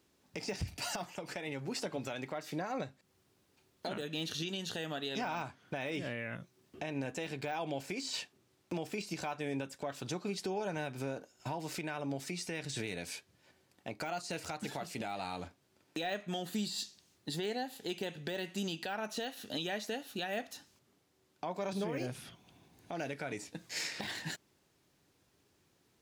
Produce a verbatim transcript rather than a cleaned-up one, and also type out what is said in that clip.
Ik zeg, Pablo Carreño Busta komt daar in de kwartfinale. Oh, die heb ik niet eens gezien in het schema. Die ja, nee. Ja, ja. En uh, tegen Gael Monfils. Monfils die gaat nu in dat kwart van Djokovic door. En dan hebben we halve finale Monfils tegen Zverev. En Karatsev gaat de kwartfinale halen. Jij hebt Monfils Zverev. Ik heb Berrettini Karatsev. En jij, Stef? Jij hebt? Alcaraz Norrie? Oh nee, dat kan niet.